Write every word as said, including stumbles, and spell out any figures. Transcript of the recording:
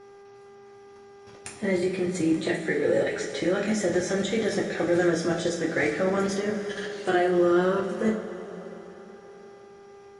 And as you can see, Jeffrey really likes it too. Like I said, the sunshade doesn't cover them as much as the Graco ones do, but I love the